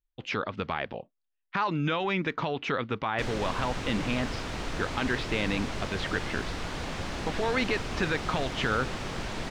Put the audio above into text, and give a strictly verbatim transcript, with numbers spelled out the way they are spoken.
culture of the Bible. How knowing the culture of the Bible will help enhance your understanding of the scriptures. Before we get to the culture,